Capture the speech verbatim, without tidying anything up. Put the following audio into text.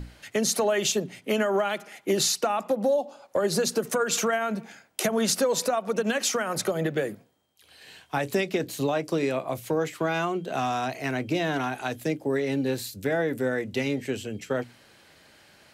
installation in Iraq is stoppable, or is this the first round? Can we still stop what the next round's going to be? I think it's likely a, a first round. Uh, and again, I, I think we're in this very, very dangerous and treacherous